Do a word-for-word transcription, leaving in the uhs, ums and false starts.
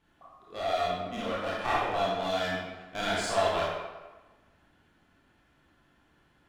um, you know, like pop up online, and I saw like